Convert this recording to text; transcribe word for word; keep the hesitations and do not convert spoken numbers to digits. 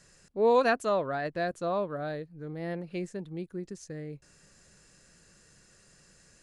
Oh, that's all right, that's all right, the man hastened meekly to say.